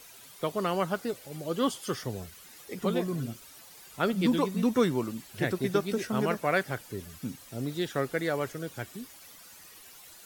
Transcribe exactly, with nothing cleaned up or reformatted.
তখন আমার হাতে অজস্র সময়। একটু বলুন না, আমি দুটোই বলুন। আমার পাড়ায় থাকতেন, আমি যে সরকারি আবাসনে থাকি